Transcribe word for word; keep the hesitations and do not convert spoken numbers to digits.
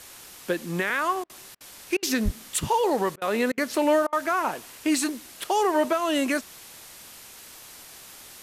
But now, he's in total rebellion against the Lord our God. He's in total rebellion against